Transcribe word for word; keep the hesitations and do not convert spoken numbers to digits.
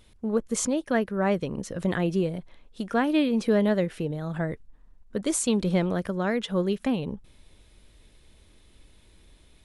With the snake-like writhings of an idea, he glided into another female heart, but this seemed to him like a large holy fane.